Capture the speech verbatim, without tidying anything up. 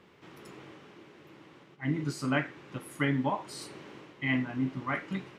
I need to select the frame box and I need to right click